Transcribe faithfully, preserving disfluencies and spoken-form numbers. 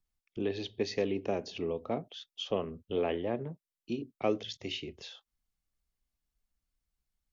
Les especialitats locals són la llana i altres teixits.